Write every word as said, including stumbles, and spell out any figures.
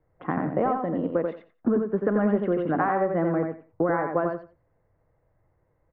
times they also need, which was the similar situation that I was in where, where I was